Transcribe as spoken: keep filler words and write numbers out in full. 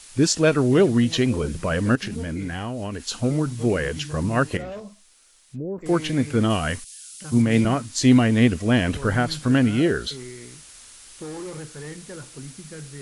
This letter will reach England by a merchantman now on its homeward voyage from Archangel. More fortunate than I, who may not see my native land perhaps for many years.